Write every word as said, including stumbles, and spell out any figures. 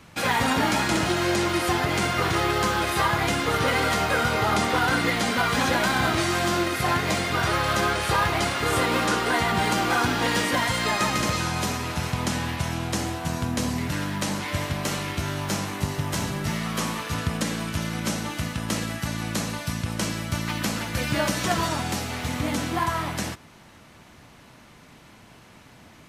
If you're strong, you can fly.